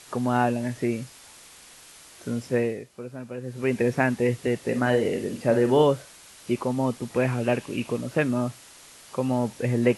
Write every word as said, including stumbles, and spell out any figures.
cómo hablan así. Entonces, por eso me parece súper interesante este tema de, del chat de voz y cómo tú puedes hablar y conocer, ¿no? Cómo es el